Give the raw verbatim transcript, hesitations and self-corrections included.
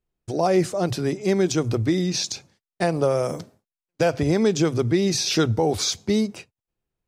life unto the image of the beast, and the that the image of the beast should both speak